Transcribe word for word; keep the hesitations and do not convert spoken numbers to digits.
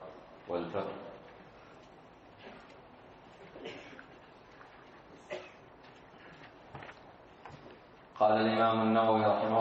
والفقه. قال الإمام النووي رحمه